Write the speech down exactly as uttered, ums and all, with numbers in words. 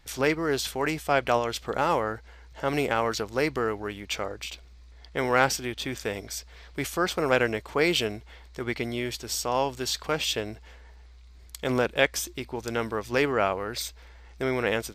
If labor is forty-five dollars per hour, how many hours of labor were you charged? And we're asked to do two things. We first want to write an equation that we can use to solve this question and let x equal the number of labor hours. Then we want to answer